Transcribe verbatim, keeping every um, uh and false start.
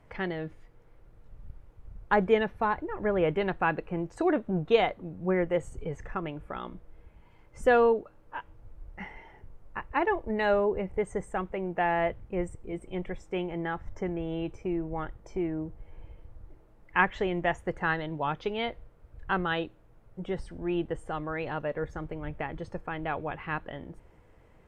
kind of identify, not really identify, but can sort of get where this is coming from. So I, I don't know if this is something that is, is interesting enough to me to want to actually invest the time in watching it. I might just read the summary of it or something like that just to find out what happens.